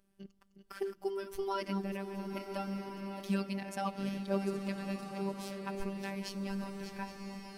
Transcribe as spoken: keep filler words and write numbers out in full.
큰 꿈을 품어야 된다라고 했던 기억이 나서 여기 올 때마다 또 앞으로 나의 십 년 십 년